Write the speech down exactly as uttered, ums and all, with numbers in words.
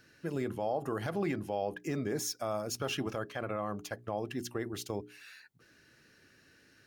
intimately involved or heavily involved in this, uh, especially with our Canadarm technology. It's great we're still